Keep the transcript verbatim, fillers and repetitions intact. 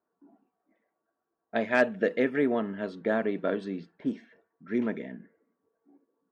I had the everyone has Gary Bowsey's teeth dream again.